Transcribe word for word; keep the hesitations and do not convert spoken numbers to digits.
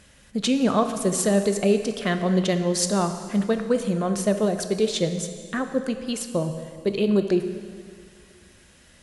The junior officer served as aide-de-camp on the general's staff and went with him on several expeditions, outwardly peaceful, but inwardly